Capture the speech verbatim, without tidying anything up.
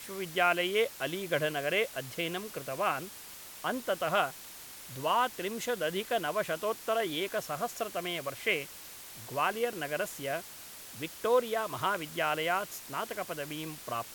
विश्वविद्यालये अलीगढनगरे अध्ययनं कृतवान्, अन्ततः द्वात्रिंशदधिकनवशतोत्तरएकसहस्रतमे वर्षे ग्वालियर् नगरस्य विक्टोरियामहाविद्यालयात् स्नातकपदवीं प्राप्तवान्।